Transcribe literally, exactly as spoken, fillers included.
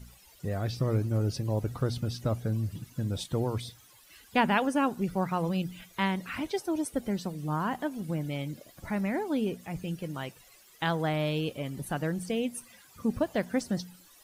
Yeah, I started noticing all the Christmas stuff in, in the stores. Yeah, that was out before Halloween. And I just noticed that there's a lot of women, primarily, I think, in like L A and the southern states, who put their Christmas